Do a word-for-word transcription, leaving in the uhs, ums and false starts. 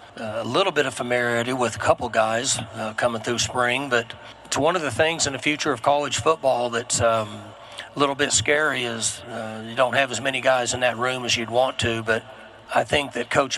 a little bit of familiarity with a couple guys uh, coming through spring, but it's one of the things in the future of college football that's um, a little bit scary is uh, you don't have as many guys in that room as you'd want to, but I think that Coach